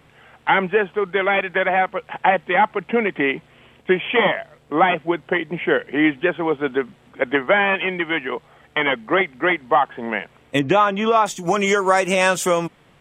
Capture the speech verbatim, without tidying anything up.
I'm just so delighted that I have had the opportunity to share life with Peyton Sher. He just was a, div- a divine individual and a great, great boxing man. And, Don, you lost one of your right hands from